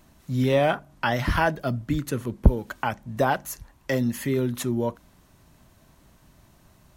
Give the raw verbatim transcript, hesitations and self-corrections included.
Yeah, I had a bit of a poke at that and failed to work.